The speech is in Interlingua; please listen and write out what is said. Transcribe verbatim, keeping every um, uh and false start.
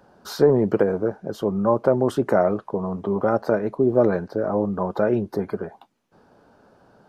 Semi-breve es un nota musical con un durata equivalente a un nota integre.